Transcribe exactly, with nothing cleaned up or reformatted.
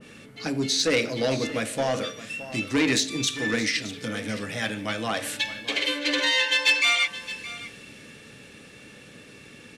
I would say, along with my father, the greatest inspiration that I've ever had in my life.